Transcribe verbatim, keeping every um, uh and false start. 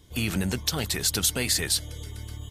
even in the tightest of spaces.